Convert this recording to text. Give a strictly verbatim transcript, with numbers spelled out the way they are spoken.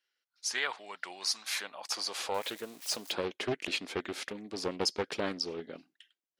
Sehr hohe Dosen führen auch zu sofortigen, zum Teil tödlichen Vergiftungen, besonders bei Kleinsäugern.